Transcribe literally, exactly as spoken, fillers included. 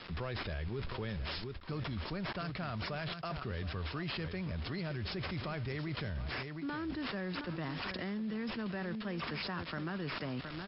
Price tag with Quince. Go to quince.com slash upgrade for free shipping and three hundred sixty-five day returns. Mom deserves the best, and there's no better place to shop for Mother's Day